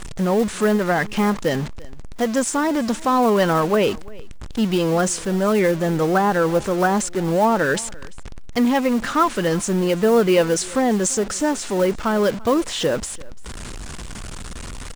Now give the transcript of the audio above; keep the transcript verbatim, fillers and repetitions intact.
an old friend of our captain, had decided to follow in our wake, he being less familiar than the latter with Alaskan waters, and having confidence in the ability of his friend to successfully pilot both ships.